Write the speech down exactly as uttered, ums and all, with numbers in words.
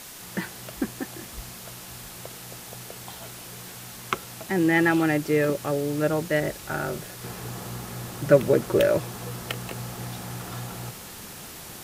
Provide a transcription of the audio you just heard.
And then I'm going to do a little bit of the wood glue.